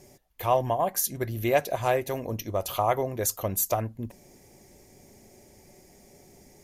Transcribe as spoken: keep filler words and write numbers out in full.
Karl Marx über die Werterhaltung und Übertragung des konstanten